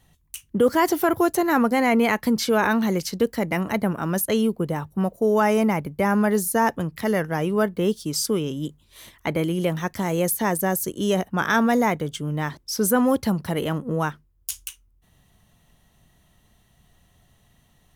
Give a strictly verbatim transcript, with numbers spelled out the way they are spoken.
Doka ta farko tana magana ne akan cewa an halicci dukkan ɗan adam a matsayi guda kuma kowa yana da damar zaɓin kalar rayuwar da yake so ya yi. A dalilin haka ya sa za su iya ma'amala da juna su zamo tamkar 'yan uwa.